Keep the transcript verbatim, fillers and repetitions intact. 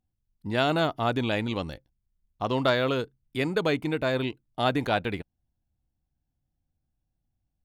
ഞാനാ ആദ്യം ലൈനിൽ വന്നേ, അതോണ്ട് അയാള് എന്റെ ബൈക്കിന്റെ ടയറിൽ ആദ്യം കാറ്റടിക്കണം.